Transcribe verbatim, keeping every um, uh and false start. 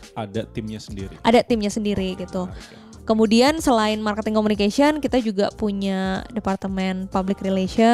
ada timnya sendiri. Ada timnya sendiri gitu. Oh, okay. Kemudian selain marketing communication, kita juga punya departemen public relation.